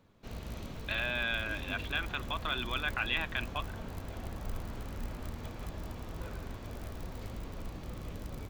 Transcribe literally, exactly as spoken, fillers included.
آه الافلام في الفتره اللي بقول لك عليها كان ف...